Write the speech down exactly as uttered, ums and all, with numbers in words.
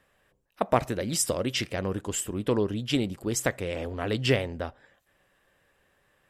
a parte dagli storici che hanno ricostruito l'origine di questa che è una leggenda.